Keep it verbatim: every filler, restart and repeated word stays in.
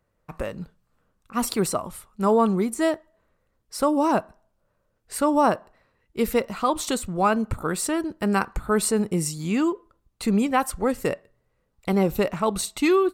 happen. Ask yourself, no one reads it? So what? So what? If it helps just one person and that person is you, to me, that's worth it. And if it helps two,